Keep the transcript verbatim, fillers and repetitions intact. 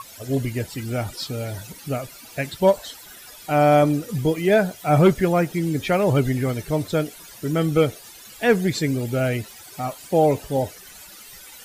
I will be getting that uh, that Xbox. Um, but yeah, I hope you're liking the channel. Hope you're enjoying the content. Remember, every single day at four o'clock